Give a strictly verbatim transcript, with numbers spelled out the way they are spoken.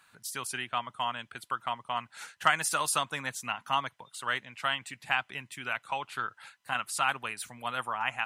Steel City Comic Con and Pittsburgh Comic Con, trying to sell something that's not comic books, right? And trying to tap into that culture kind of sideways from whatever I have